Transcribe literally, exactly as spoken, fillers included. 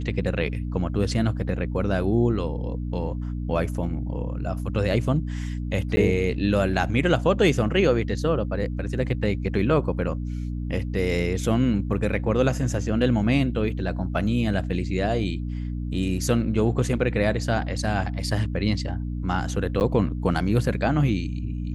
viste que te re, como tú decías, ¿no? Que te recuerda a Google o, o, o iPhone o las fotos de iPhone, este, sí. lo, las miro las fotos y sonrío, viste, solo, pare, pareciera que, te, que estoy loco, pero este, son, porque recuerdo la sensación del momento, viste, la compañía, la felicidad y, y son, yo busco siempre crear esa, esa, esas experiencias, más, sobre todo con, con amigos cercanos y